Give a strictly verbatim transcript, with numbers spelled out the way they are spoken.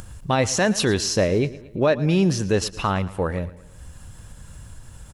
My sensors say, what means this pine for him?